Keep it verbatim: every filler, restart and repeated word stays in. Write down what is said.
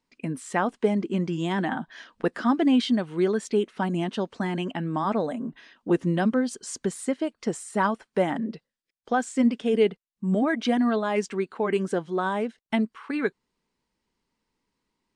in South Bend, Indiana, with combination of real estate financial planning and modeling with numbers specific to South Bend, plus syndicated more generalized recordings of live and pre